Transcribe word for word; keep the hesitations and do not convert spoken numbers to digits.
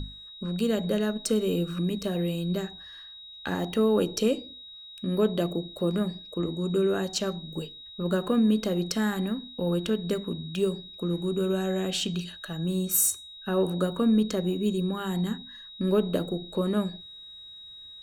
vugira ddala butereevu mita lwenda ate owete ng'odda ku kkono ku luguudo lwa Kyaggwe. Vugako mita bitaano owete odde ku ddyo ku luguudo lwa Rashid Kamiisi. Awo vugako mita bibiri mu ana ng'odda ku kkono